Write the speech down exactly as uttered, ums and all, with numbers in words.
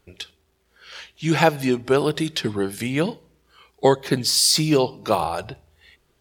You have the ability to reveal or conceal God